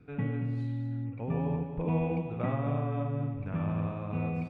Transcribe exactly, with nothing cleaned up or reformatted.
o po dvanástej.